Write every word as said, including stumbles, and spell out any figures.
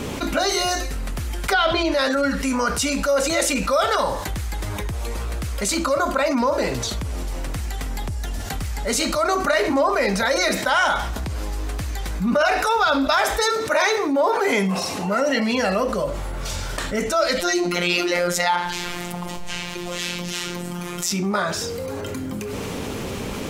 Player camina el último, chicos, y es icono. Es icono Prime Moments. Es icono Prime Moments, ahí está. Marco Van Basten Prime Moments. Madre mía, loco. Esto, esto es increíble, o sea... Sin más.